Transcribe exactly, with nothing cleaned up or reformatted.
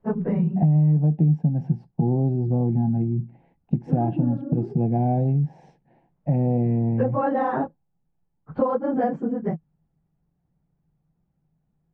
Também. É, vai pensando nessas coisas, vai olhando aí o que, que você uhum. acha nos preços legais. É... Eu vou olhar todas essas ideias.